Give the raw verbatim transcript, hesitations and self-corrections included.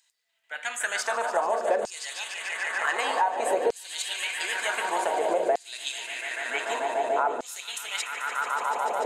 प्रथम सेमेस्टर में प्रमोट कर दिया जाएगा, आने ही आपकी सेकंड सेमेस्टर में एक या फिर दो सब्जेक्ट में बैक लगी होगी, लेकिन आप सेकंड सेमेस्टर